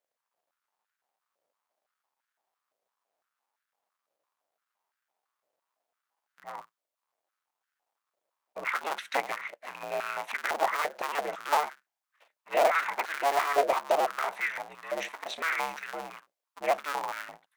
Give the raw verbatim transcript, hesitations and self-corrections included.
الحاجة تفتكر في كذا حاجات تانية بياخدوها اللي هي حاجات اللي أنا بحضرها مع فيها اللي مش فاكر اسمها ايه في الأول بياخدوا